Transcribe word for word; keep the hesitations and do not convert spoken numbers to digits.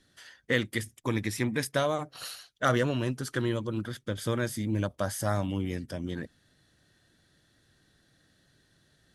el que, con el que siempre estaba, había momentos que me iba con otras personas y me la pasaba muy bien también.